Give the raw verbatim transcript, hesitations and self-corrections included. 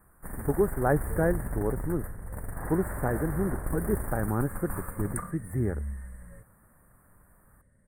بہٕ گوٚوس life style stores منٛز فُل سایزن ہُند بٔڑِس پیمانس پٮ۪ٹھ دٔستیٲبی سۭتۍ زیر